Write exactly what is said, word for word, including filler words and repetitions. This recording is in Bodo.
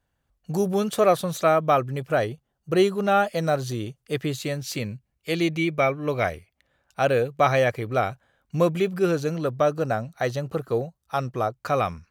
गुबुन सरासनस्रा बाल्बनिफ्राय ब्रैगुना एनार्जी-एफिसियेन्टसिन एलइडि बाल्ब लागाय आरो बाहायाखैब्ला मोब्लिब गोहोजों लोब्बागोनां आइजेंफोरखौ आनप्लाग खालाम।